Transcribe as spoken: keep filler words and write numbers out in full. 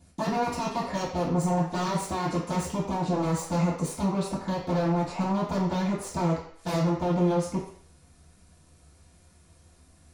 Biblioteca carpet was in the final stage of dusky dinginess that had distinguished the carpet on which Henry Dunbar had stood five and thirty years before.